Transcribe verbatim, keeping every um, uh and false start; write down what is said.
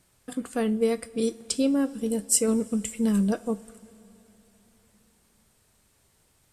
Darin fallen Werke wie Thema, Variationen und Finale op.